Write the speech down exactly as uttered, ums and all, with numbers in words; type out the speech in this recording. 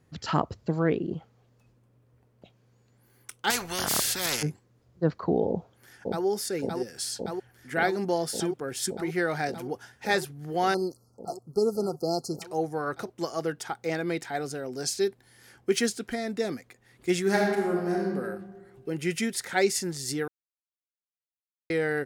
top three. I will say, of cool. I will say this: Dragon Ball Super superhero has has one a bit of an advantage over a couple of other t- anime titles that are listed, which is the pandemic. Because you have to remember when Jujutsu Kaisen Zero